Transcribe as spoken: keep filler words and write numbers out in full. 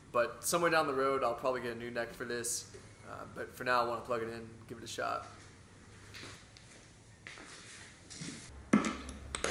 But somewhere down the road, I'll probably get a new neck for this. Uh, but for now, I want to plug it in, give it a shot.